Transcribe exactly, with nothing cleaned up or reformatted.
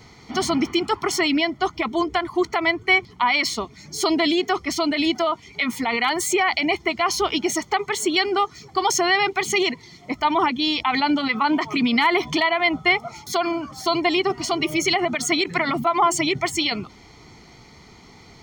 Estos son distintos procedimientos que apuntan justamente a eso. Son delitos que son delitos en flagrancia en este caso y que se están persiguiendo como se deben perseguir. Estamos aquí hablando de bandas criminales, claramente. Son, son delitos que son difíciles de perseguir, pero los vamos a seguir persiguiendo.